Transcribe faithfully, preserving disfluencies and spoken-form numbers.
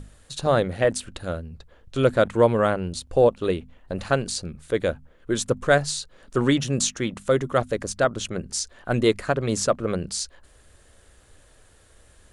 This time heads returned to look at Romoran's portly and handsome figure, which the press, the Regent Street photographic establishments, and the Academy supplements